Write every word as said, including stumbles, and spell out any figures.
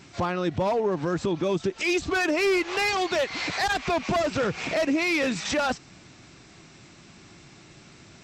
Finally, ball reversal goes to Eastman. He nailed it at the buzzer, and he is just